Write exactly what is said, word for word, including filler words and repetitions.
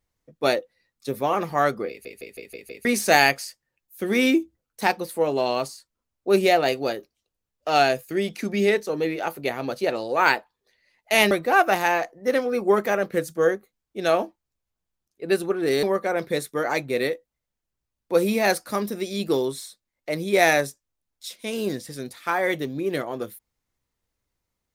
But Javon Hargrave, three sacks, three tackles for a loss. Well, he had like what, uh, three Q B hits, or maybe I forget how much. He had a lot. And for a guy that had didn't really work out in Pittsburgh, you know, it is what it is. Didn't work out in Pittsburgh, I get it. But he has come to the Eagles and he has changed his entire demeanor on the